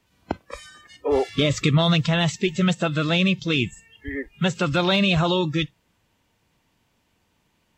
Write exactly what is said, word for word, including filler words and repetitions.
Hello. Yes, good morning. Can I speak to Mister Delaney, please? Speaking. Mister Delaney, hello, good...